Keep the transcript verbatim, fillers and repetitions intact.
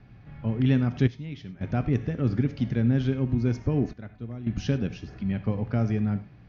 O ile na wcześniejszym etapie te rozgrywki trenerzy obu zespołów traktowali przede wszystkim jako okazję na